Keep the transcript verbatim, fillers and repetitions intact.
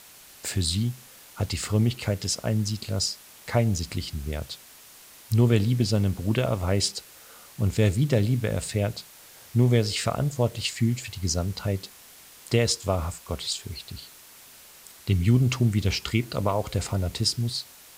Für sie hat die Frömmigkeit des Einsiedlers keinen sittlichen Wert. Nur wer Liebe seinem Bruder erweist und wer wieder Liebe erfährt, nur wer sich verantwortlich fühlt für die Gesamtheit, der ist wahrhaft gottesfürchtig. Dem Judentum widerstrebt aber auch der Fanatismus,